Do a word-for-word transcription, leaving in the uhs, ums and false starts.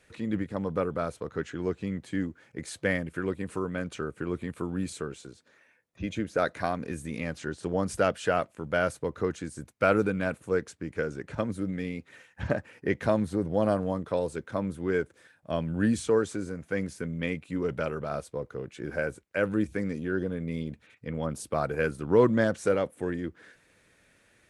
looking to become a better basketball coach, you're looking to expand, if you're looking for a mentor, if you're looking for resources, teach hoops dot com is the answer. It's the one-stop shop for basketball coaches. It's better than Netflix because it comes with me. It comes with one-on-one calls. It comes with um, resources and things to make you a better basketball coach. It has everything that you're going to need in one spot. It has the roadmap set up for you.